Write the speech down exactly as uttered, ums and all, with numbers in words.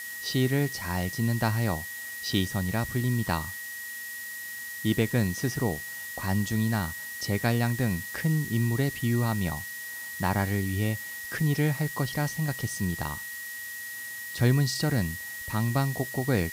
시를 잘 짓는다 하여 시선이라 불립니다. 이백은 스스로 관중이나 제갈량 등 큰 인물에 비유하며 나라를 위해 큰 일을 할 것이라 생각했습니다. 젊은 시절은 방방곡곡을